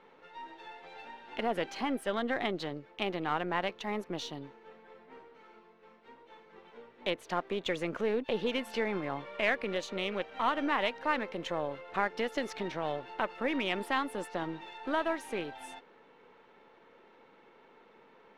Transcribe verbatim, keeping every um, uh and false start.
It has a ten-cylinder engine and an automatic transmission. Its top features include a heated steering wheel, air conditioning with automatic climate control, park distance control, a premium sound system, leather seats,